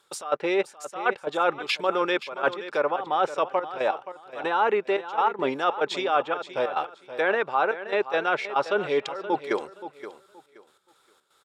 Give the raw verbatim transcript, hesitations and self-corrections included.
સાથે સાઠ હજાર દુશ્મનોને પરાજિત કરવામાં સફળ થયા અને આ રીતે ચાર મહિના પછી આઝાદ થયા. તેણે ભારતને તેના શાસન હેઠળ મૂક્યું.